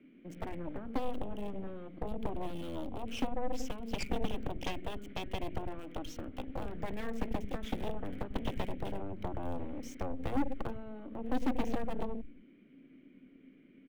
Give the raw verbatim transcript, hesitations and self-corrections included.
Sprawozdania oraz cooperarea offshore sau susținerea proprietăți pe teritoriul altor state. Băneasa că stă și două războate pe teritoriul altor state. Au fost înregistrate două